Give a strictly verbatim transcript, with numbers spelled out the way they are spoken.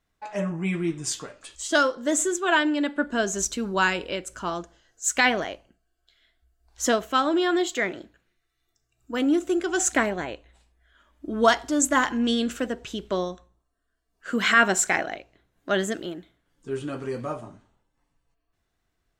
and reread the script. So this is what I'm going to propose as to why it's called Skylight. So follow me on this journey. When you think of a skylight, what does that mean for the people who have a skylight? What does it mean? There's nobody above them.